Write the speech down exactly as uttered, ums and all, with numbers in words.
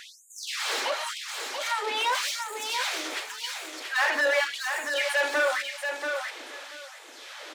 For real? For real? For real? For real? For real?